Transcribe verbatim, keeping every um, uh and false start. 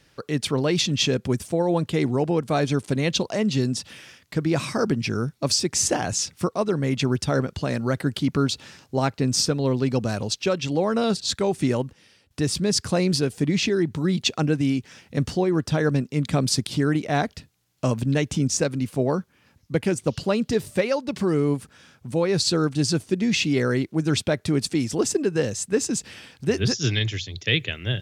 its relationship with four oh one k robo-advisor Financial Engines could be a harbinger of success for other major retirement plan record keepers locked in similar legal battles. Judge Lorna Schofield dismissed claims of fiduciary breach under the Employee Retirement Income Security Act of nineteen seventy-four because the plaintiff failed to prove Voya served as a fiduciary with respect to its fees. Listen to this. This is th- this is an interesting take on this.